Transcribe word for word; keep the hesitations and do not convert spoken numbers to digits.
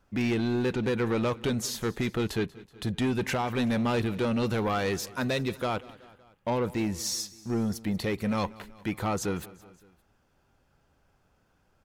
be a little bit of reluctance for people to, to do the travelling they might have done otherwise. And then you've got all of these rooms being taken up because of